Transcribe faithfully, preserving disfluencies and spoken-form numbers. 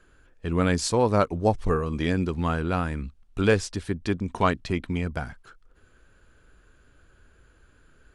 And when I saw that whopper on the end of my line, blessed if it didn't quite take me aback.